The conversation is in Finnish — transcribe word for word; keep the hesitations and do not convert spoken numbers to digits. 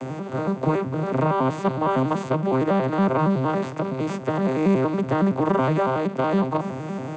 Raassa maailmassa voida enää rangaista mistään, ei oo mitään niinku rajaa, jonka